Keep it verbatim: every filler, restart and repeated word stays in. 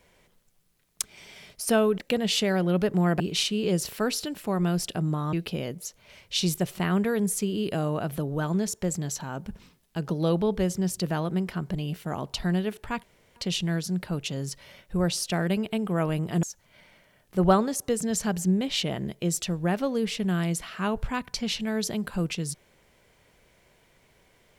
So going to share a little bit more about, she is first and foremost a mom of two kids. She's the founder and C E O of the Wellness Business Hub, a global business development company for alternative practitioners and coaches who are starting and growing. An- the Wellness Business Hub's mission is to revolutionize how practitioners and coaches